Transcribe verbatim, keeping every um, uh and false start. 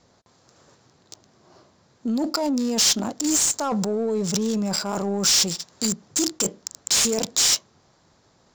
ну конечно и с тобой время хороший и ticket черч